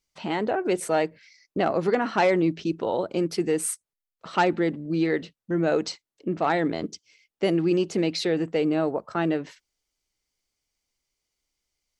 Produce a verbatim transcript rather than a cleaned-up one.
hand of. It's like, no, if we're going to hire new people into this hybrid, weird, remote environment, then we need to make sure that they know what kind of